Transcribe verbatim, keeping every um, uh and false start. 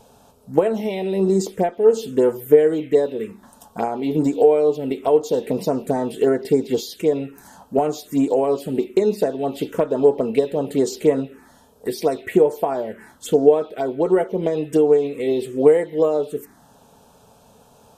When handling these peppers, they're very deadly. Um, even the oils on the outside can sometimes irritate your skin. Once the oils from the inside, once you cut them open, get onto your skin, it's like pure fire. So what I would recommend doing is wear gloves. If